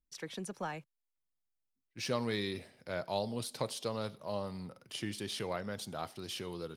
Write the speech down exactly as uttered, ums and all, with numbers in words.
Restrictions apply. Sean, we uh, almost touched on it on Tuesday's show. I mentioned after the show that it